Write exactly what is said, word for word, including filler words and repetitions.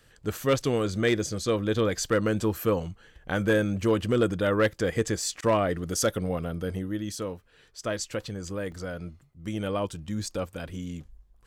The first one was made as some sort of little experimental film, and then George Miller, the director, hit his stride with the second one, and then he really sort of started stretching his legs and being allowed to do stuff that he